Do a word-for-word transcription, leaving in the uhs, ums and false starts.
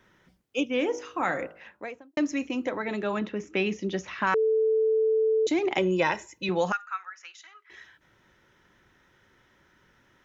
It is hard, right? Sometimes we think that we're going to go into a space and just have, and yes, you will have conversation,